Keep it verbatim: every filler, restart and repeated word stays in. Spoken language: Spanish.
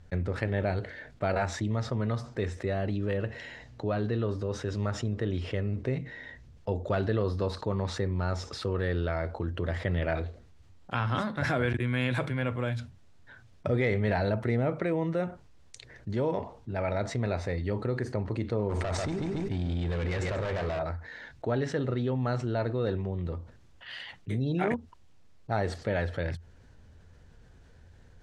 general para así más o menos testear y ver cuál de los dos es más inteligente o cuál de los dos conoce más sobre la cultura general. Ajá, a ver, dime la primera por ahí. Ok, mira, la primera pregunta, yo la verdad sí me la sé. Yo creo que está un poquito fácil y debería estar regalada. ¿Cuál es el río más largo del mundo? ¿Nilo? Ah, espera, espera.